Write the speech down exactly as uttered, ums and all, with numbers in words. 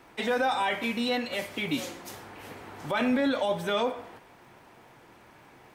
measure the R T D and F T D. One will observe